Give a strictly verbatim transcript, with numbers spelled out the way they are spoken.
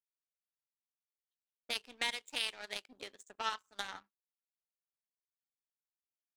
They can meditate or they can do the Savasana.